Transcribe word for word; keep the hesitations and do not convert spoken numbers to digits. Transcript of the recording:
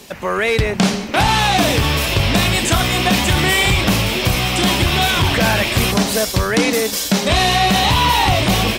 Separated. Hey! Man, you're talking back to me? Take him out! You gotta keep them separated. Hey!